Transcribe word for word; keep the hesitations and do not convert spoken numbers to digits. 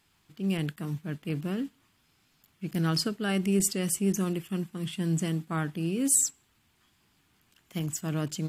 and comfortable. We can also apply these dresses on different functions and parties. Thanks for watching.